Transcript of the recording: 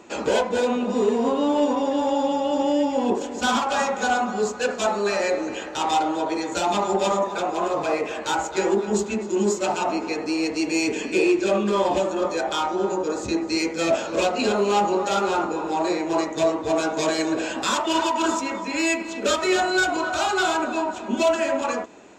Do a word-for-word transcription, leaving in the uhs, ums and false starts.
ও বন্ধু, সাহাবায়ে কেরাম বুঝতে পারলেন আমার নবীর জামা মুবারকটা মনে হয় আজকে উপস্থিত কোন সাহাবীকে দিয়ে দিবে। এই জন্য হযরতে আবু বকর সিদ্দিক রাদিয়াল্লাহু তাআলা মনে মনে কল্পনা করেন, আবু বকর সিদ্দিক রাদিয়াল্লাহু তাআলা মনে মনে